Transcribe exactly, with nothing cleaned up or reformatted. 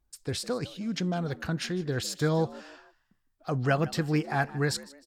there's still a huge amount of the country. There's still a relatively at-risk